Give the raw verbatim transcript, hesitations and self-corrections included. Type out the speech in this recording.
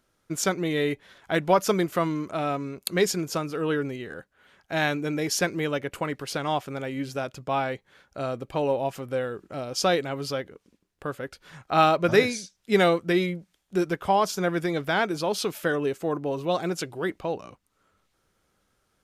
and sent me a, I had bought something from um, Mason and Sons earlier in the year. And then they sent me like a twenty percent off. And then I used that to buy uh, the polo off of their uh, site. And I was like, perfect. Uh, but nice. they, you know, they, the, the cost and everything of that is also fairly affordable as well. And it's a great polo.